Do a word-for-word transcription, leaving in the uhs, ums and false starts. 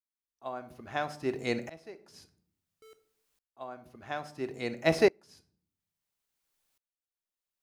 I'm from Housestead in Essex. I'm from Housestead in Essex.